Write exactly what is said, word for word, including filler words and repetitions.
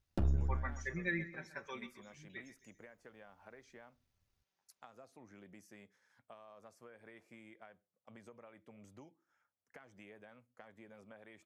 Všetci naši blízki priatelia hrešia a zaslúžili by si uh, za svoje hriechy aj aby zobrali tú mzdu. Každý jeden, každý jeden sme hriešni.